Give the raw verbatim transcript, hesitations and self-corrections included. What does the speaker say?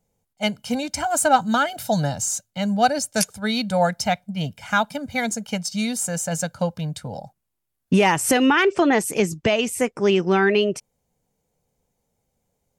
And can you tell us about mindfulness and what is the three-door technique? How can parents and kids use this as a coping tool? Yeah, so mindfulness is basically learning to